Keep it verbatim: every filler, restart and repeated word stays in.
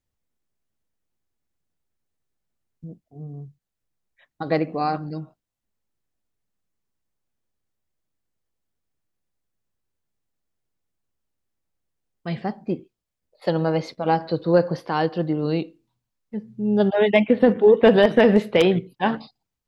Mm, magari guardo. Ma infatti, se non mi avessi parlato tu e quest'altro di lui, non avrei neanche saputo della sua esistenza.